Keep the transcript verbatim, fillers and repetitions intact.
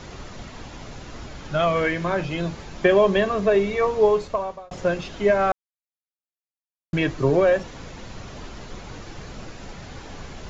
Não, eu imagino. Pelo menos aí eu ouço falar bastante que a metrô é